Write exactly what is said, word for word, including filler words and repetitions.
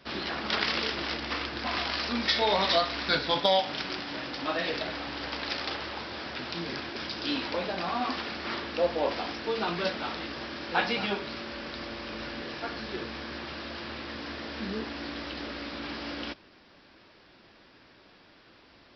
寸法を測って外。まだ入れたらいい声だな。どうポーター。これ何分やった？八十。八十。